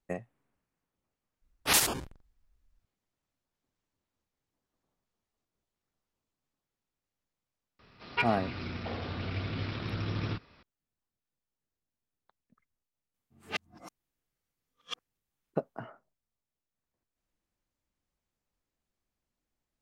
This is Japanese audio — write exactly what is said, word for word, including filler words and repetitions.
ね。はい。